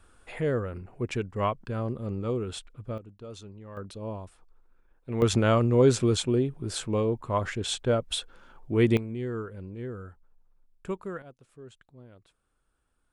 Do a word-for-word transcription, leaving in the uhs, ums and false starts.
heron which had dropped down unnoticed about a dozen yards off, and was now noiselessly, with slow, cautious steps, wading nearer and nearer, took her at the first glance.